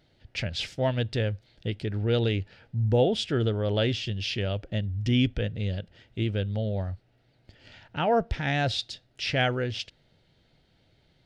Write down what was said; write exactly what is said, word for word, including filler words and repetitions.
transformative. It could really bolster the relationship and deepen it even more. Our past cherished